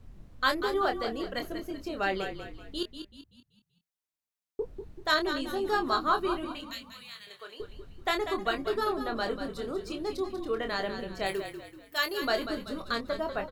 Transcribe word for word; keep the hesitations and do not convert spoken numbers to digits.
అందరూ అతన్ని ప్రశంసించేవాళ్లే. తాను నిజంగా మహావీరుణ్ణి అయిపోయాననుకొని తనకు బంటుగా ఉన్న మరుగుజ్జును చిన్నచూపు చూడనారంభించాడు. కాని మరుగుజ్జు అంతగా పట్టించుకోలేదు.